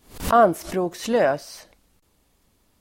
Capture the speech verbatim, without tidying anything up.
Anspråkslös.